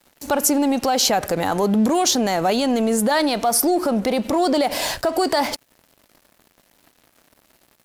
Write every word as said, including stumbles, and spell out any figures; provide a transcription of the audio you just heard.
спортивными площадками. А вот брошенное военными здание, по слухам, перепродали какой-то